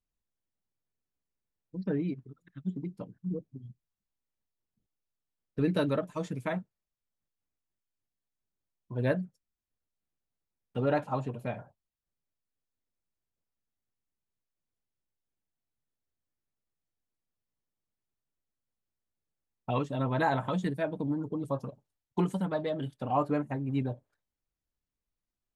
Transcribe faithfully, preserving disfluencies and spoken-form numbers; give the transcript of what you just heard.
الفترة دي الحواوشي دي بتبقى حلوة. طب انت جربت حواوشي رفاعي؟ بجد؟ طب ايه رايك في حواوشي رفاعي؟ حواوشي انا لا انا حواوشي رفاعي باكل منه كل فتره. كل فتره بقى بيعمل اختراعات وبيعمل حاجات جديده.